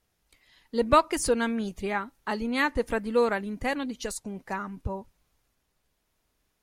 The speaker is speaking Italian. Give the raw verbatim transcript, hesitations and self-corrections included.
Le bocche sono a mitria, allineate fra di loro all'interno di ciascun campo.